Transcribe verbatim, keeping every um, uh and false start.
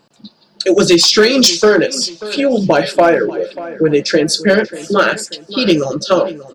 It was a strange furnace, fueled by firewood, with a transparent flask heating on top.